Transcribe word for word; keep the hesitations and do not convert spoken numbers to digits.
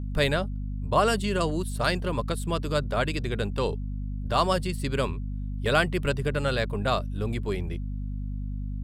పైన బాలాజీరావు సాయంత్రం అకస్మాత్తుగా దాడికి దిగడంతో దామాజీ శిబిరం ఎలాంటి ప్రతిఘటన లేకుండా లొంగిపోయింది.